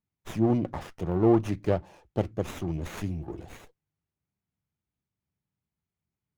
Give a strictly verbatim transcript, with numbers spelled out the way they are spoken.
astrologica per persunas singulas.